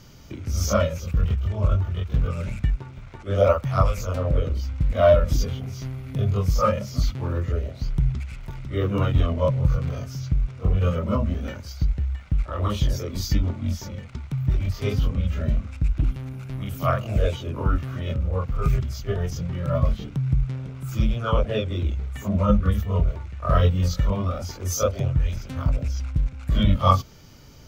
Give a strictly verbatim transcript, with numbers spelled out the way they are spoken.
The science of predictable unpredictability. We let our palates and our whims guide our decisions and build science to support our dreams. We have no idea what will come next, but we know there will be a next. Our wish is that you see what we see, that you taste what we dream. We fight convention in order to create a more perfect experience in meteorology. Fleeting though it may be, for one brief moment, our ideas coalesce and something amazing happens. Could it be possible?